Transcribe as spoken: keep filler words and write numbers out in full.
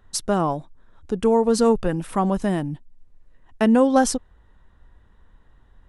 Spell. The door was opened from within, and no less